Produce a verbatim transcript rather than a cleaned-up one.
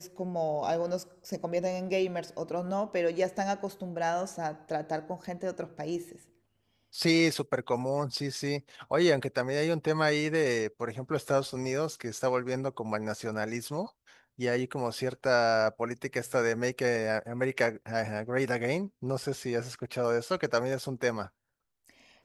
como algunos se convierten en gamers, otros no, pero ya están acostumbrados a tratar con gente de otros países. Sí, súper común, sí, sí. Oye, aunque también hay un tema ahí de, por ejemplo, Estados Unidos que está volviendo como al nacionalismo y hay como cierta política esta de Make eh, America eh, Great Again. No sé si has escuchado de eso, que también es un tema.